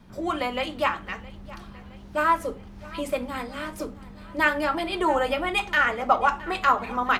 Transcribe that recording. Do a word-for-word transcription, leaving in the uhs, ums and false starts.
พูดเลยแล้วอีกอย่างนะล่าสุดพรีเซนต์งานล่าสุดนางยังไม่ได้ดูเลยยังไม่ได้อ่านเลยบอกว่าไม่เอาไปทำมาใหม่